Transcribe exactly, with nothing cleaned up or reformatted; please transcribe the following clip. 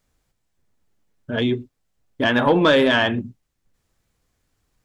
ايوه. يعني هم يعني